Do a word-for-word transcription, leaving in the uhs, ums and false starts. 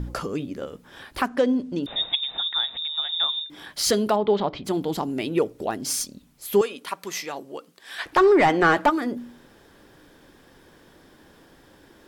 可以了，它跟你身高多少体重多少没有关系，所以他不需要问。当然啦、啊、当然